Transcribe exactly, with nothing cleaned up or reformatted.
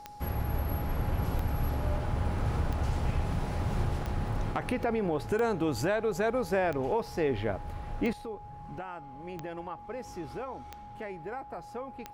Aqui está me mostrando zero zero zero, ou seja, isso dá, me dando uma precisão que a hidratação que